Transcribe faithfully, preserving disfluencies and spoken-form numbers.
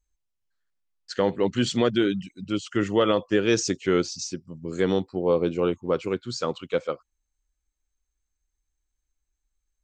Parce qu'en en plus, moi, de, de de ce que je vois, l'intérêt, c'est que si c'est vraiment pour euh, réduire les courbatures et tout, c'est un truc à faire.